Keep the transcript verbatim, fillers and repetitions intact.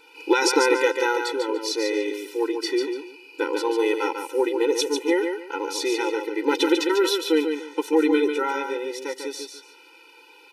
Last night it got down to, I would say, forty-two. That was only about forty minutes from here. I don't see how there could be much of a difference between a forty-minute drive in East Texas